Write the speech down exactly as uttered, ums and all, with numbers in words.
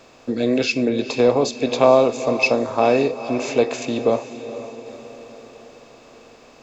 Im englischen Militärhospital von Shanghai an Fleckfieber.